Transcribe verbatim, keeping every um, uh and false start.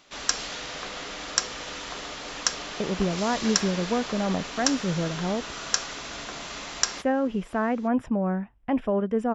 It will be a lot easier to work when all my friends are here to help. So he sighed once more and folded his arms.